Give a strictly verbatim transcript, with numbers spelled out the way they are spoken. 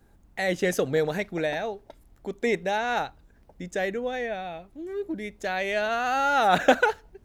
ไอเชนส่งเมลมาให้กูแล้วกูติดนะดีใจด้วยอ่ะกูดีใจอ่ะ